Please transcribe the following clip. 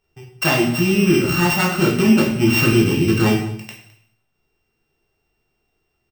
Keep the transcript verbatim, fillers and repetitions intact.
在今日哈萨克东北部设立的一个州。